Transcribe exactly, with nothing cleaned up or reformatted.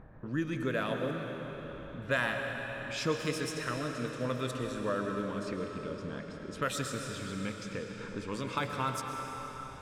really good album that showcases talent, and it's one of those cases where I really want to see what he does next, especially since this was a mixtape. This wasn't high concept.